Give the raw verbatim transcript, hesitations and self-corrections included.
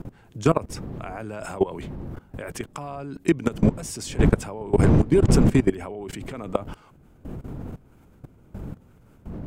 جرت على هواوي. اعتقال ابنة مؤسس شركة هواوي وهي المدير التنفيذي لهواوي في كندا